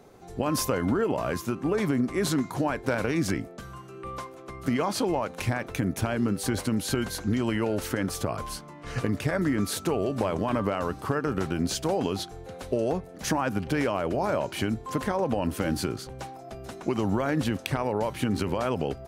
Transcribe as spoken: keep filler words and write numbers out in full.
once they realise that leaving isn't quite that easy. The Ocelot cat containment system suits nearly all fence types and can be installed by one of our accredited installers, or try the D I Y option for COLORBOND fences. With a range of colour options available,